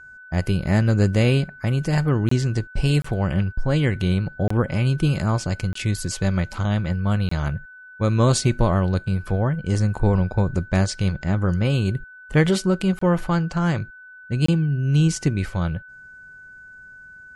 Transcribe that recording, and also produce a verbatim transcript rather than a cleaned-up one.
At the end of the day, I need to have a reason to pay for and play your game over anything else I can choose to spend my time and money on. What most people are looking for isn't quote-unquote the best game ever made. They're just looking for a fun time. The game needs to be fun.